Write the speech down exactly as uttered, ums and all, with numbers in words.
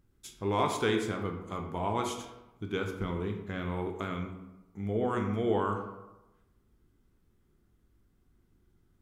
A lot of states have abolished the death penalty, and, and more and more